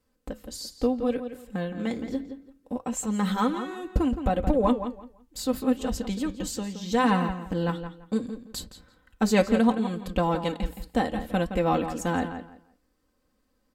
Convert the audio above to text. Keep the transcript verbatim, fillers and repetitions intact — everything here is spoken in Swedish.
för stor för mig. Och alltså när han pumpade på så för, alltså det gjorde så jävla ont. Alltså jag kunde ha ont dagen efter för att det var liksom så här.